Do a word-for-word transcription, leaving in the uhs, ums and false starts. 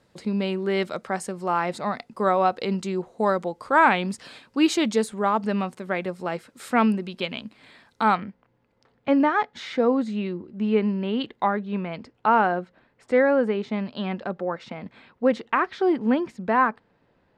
who may live oppressive lives or grow up and do horrible crimes, we should just rob them of the right of life from the beginning. Um, and that shows you the innate argument of sterilization and abortion, which actually links back